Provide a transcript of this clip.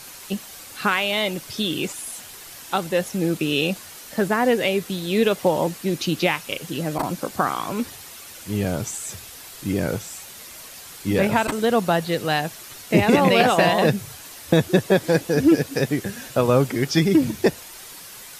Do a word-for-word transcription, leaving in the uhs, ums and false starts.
high-end piece of this movie, because that is a beautiful Gucci jacket he has on for prom. Yes. Yes. Yes. They had a little budget left. They had a little. Hello, Gucci.